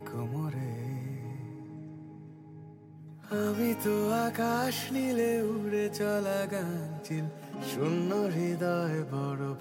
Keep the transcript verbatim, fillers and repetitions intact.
কোমরে আমি তো আকাশ নীলে উড়ে চলা গান চিল শূন্য হৃদয় বড়